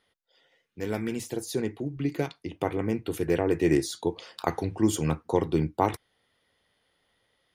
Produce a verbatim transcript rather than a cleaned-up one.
Nell'amministrazione pubblica, il Parlamento federale tedesco ha concluso un accordo in parte